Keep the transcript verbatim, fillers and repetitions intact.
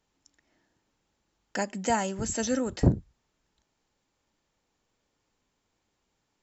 когда его сожрут